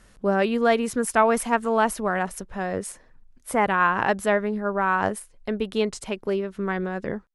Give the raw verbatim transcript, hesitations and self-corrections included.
"Well, you ladies must always have the last word, I suppose," said I, observing her rise, and begin to take leave of my mother.